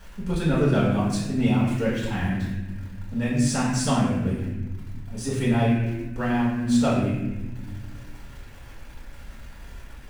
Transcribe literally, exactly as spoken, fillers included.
He put another donut in the outstretched hand, and then sat silently, as if in a brown study.